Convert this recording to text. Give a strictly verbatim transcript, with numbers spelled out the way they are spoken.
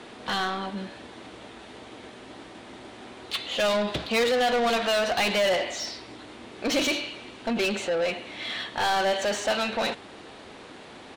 Um, so here's another one of those I did it. I'm being silly. Uh, that's a seven point